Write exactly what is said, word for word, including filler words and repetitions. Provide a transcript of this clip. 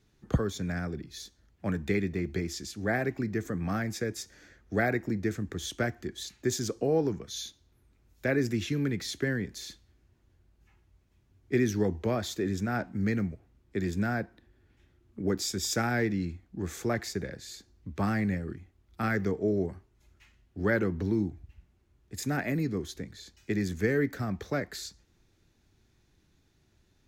personalities on a day-to-day basis, radically different mindsets, radically different perspectives. This is all of us. That is the human experience. It is robust. It is not minimal. It is not what society reflects it as, binary, either or, red or blue. It's not any of those things. It is very complex.